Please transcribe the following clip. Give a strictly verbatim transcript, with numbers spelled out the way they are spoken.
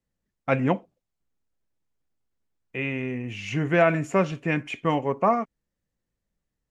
à Lyon. Et je vais à l'INSA, j'étais un petit peu en retard.